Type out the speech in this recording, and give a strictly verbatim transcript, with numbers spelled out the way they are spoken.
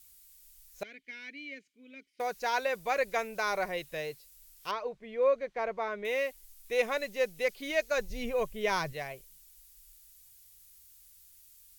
सरकारी स्कूलक शौचालय बड़ गंदा रहैत अछि आ उपयोग करबामे तेहन जे देखिए कऽ जीह ओकिया जाय।